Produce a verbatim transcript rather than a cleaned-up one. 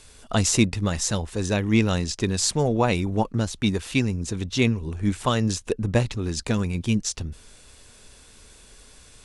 I said to myself as I realized in a small way what must be the feelings of a general who finds that the battle is going against him.